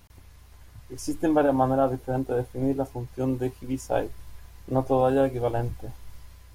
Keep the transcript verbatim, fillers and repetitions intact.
Existen varias maneras diferentes de definir la función de Heaviside, no todas ellas equivalentes.